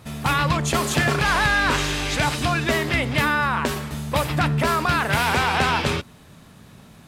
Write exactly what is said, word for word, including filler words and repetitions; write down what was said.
Получил вчера, шлепнули меня, будто комара.